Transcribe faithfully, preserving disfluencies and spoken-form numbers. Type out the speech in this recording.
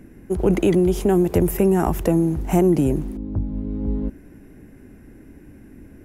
Und eben nicht nur mit dem Finger auf dem Handy.